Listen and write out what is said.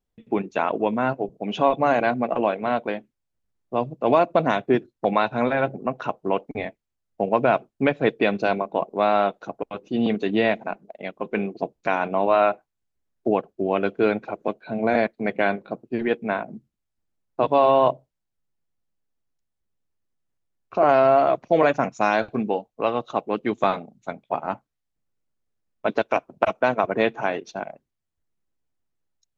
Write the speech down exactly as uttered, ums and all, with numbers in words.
ญี่ปุ่นจ๋าอัวมากผมผมชอบมากนะมันอร่อยมากเลยแล้วแต่ว่าปัญหาคือผมมาครั้งแรกแล้วผมต้องขับรถไงผมก็แบบไม่เคยเตรียมใจมาก่อนว่าขับรถที่นี่มันจะแย่ขนาดไหนก็เป็นประสบการณ์เนาะว่าปวดหัวเหลือเกินขับรถครั้งแรกในการขับรถที่เวียดนามแล้วก็ขับพวงมาลัยฝั่งซ้ายคุณโบแล้วก็ขับรถอยู่ฝั่งฝั่งขวามันจะกลับกลับด้านกลับประเทศไทยใช่